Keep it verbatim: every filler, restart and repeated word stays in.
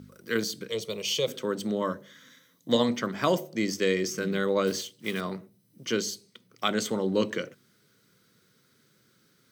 there's there's been a shift towards more long-term health these days than there was, you know, just I just want to look good.